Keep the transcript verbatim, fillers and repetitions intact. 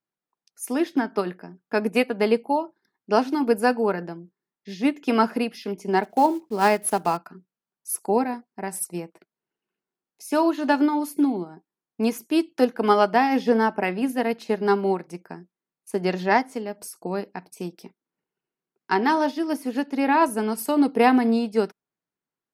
Слышно только, как где-то далеко, должно быть за городом, с жидким охрипшим тенорком лает собака. Скоро рассвет. Все уже давно уснуло. Не спит только молодая жена провизора Черномордика, содержателя Пской аптеки. Она ложилась уже три раза, но сон упрямо не идет.